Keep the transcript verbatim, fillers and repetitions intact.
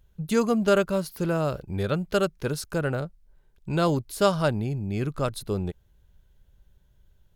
ఉద్యోగం దరఖాస్తుల నిరంతర తిరస్కరణ నా ఉత్సాహాన్ని నీరుకార్చుతోంది.